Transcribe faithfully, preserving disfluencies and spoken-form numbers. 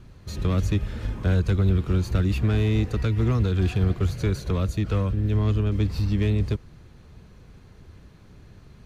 sytuacji tego nie wykorzystaliśmy i to tak wygląda. Jeżeli się nie wykorzystuje sytuacji, to nie możemy być zdziwieni tym.